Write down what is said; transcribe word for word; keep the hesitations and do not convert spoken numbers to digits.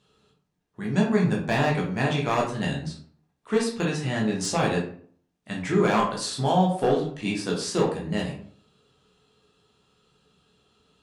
Remembering the bag of magic odds and ends, Chris put his hand inside it and drew out a small folded piece of silk and netting.